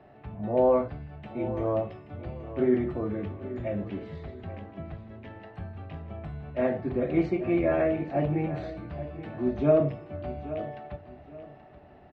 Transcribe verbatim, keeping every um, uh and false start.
more in your pre-recorded entries. And to the A C K I admins, good job.